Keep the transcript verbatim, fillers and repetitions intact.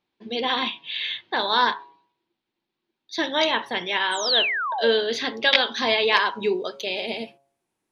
ไม่ได้ แต่ว่า ฉันก็อยากสัญญาว่าแบบ เออ ฉันกำลังพยายามอยู่อะแก